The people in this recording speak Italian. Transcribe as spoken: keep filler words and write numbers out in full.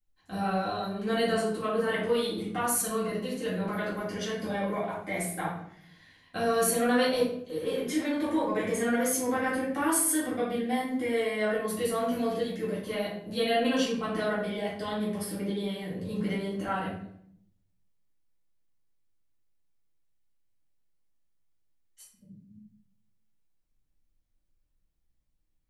Uh, non è da sottovalutare poi il pass, noi per dirti l'abbiamo pagato quattrocento euro a testa. Uh, se non ave- e- e- ci è venuto poco perché se non avessimo pagato il pass probabilmente avremmo speso anche molto di più perché viene almeno cinquanta euro a biglietto ogni posto che devi- in cui devi entrare.